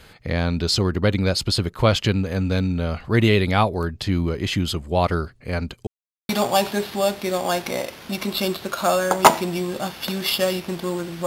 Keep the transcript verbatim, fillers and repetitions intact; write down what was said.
And uh, so we're debating that specific question and then uh, radiating outward to uh, issues of water and you don't like this look, you don't like it, you can change the color, you can do a fuchsia, you can do it with